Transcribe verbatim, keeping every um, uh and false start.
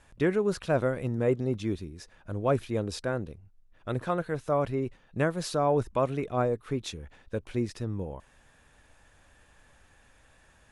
Deirdre was clever in maidenly duties and wifely understanding, and Connachar thought he never saw with bodily eye a creature that pleased him more.